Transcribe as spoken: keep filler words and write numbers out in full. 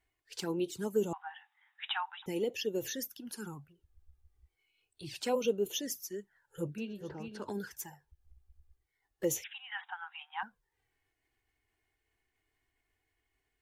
Chciał mieć nowy rower. Chciał być najlepszy we wszystkim, co robi. I chciał, żeby wszyscy robili to, co on chce. Bez chwili zastanowienia